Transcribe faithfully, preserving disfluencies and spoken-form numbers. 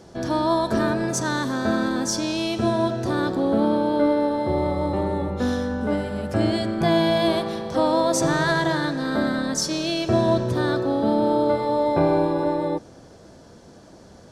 더 감사하지 못하고 왜 그때 더 사랑하지